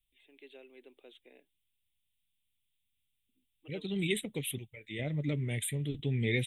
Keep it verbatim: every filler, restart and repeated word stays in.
Addiction के जाल में एकदम फंस गए हैं। यार तो मतलब तुम ये सब कब शुरू कर दिया यार? मतलब मैक्सिमम तो तुम मेरे